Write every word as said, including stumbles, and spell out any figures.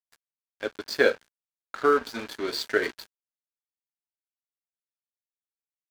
at the tip, curves into a straight.